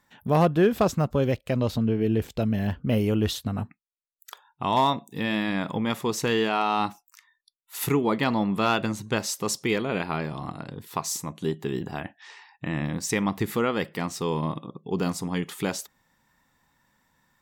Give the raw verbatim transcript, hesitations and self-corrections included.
Vad har du fastnat på i veckan då som du vill lyfta med mig och lyssnarna? Ja, eh, om jag får säga frågan om världens bästa spelare har jag fastnat lite vid här. Eh, ser man till förra veckan så, och den som har gjort flest